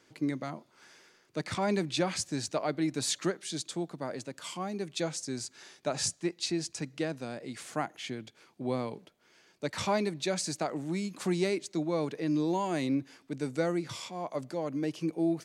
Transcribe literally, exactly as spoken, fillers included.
talking about. The kind of justice that I believe the scriptures talk about is the kind of justice that stitches together a fractured world. The kind of justice that recreates the world in line with the very heart of God, making all